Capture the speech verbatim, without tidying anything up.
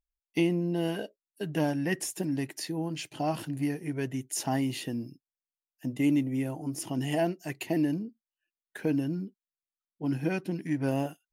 In äh, der letzten Lektion sprachen wir über die Zeichen, in denen wir unseren Herrn erkennen können und hörten über